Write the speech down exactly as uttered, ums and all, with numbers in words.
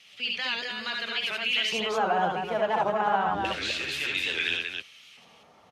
Sin duda, la noticia de la jornada.